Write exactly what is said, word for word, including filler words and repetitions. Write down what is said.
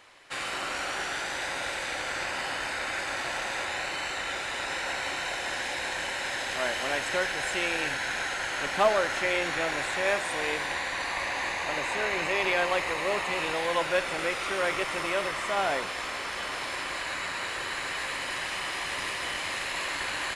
Alright, when I start to see the color change on the shaft sleeve, on the Series eighty, I like to rotate it a little bit to make sure I get to the other side.